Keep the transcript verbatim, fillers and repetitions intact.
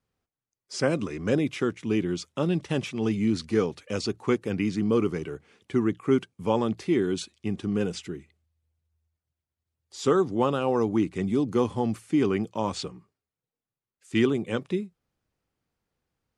Sadly, many church leaders unintentionally use guilt as a quick and easy motivator to recruit volunteers into ministry. Serve one hour a week and you'll go home feeling awesome. Feeling empty?